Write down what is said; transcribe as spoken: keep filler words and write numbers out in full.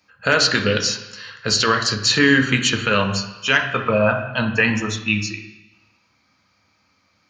Herskovitz has directed two feature films, Jack the Bear and Dangerous Beauty.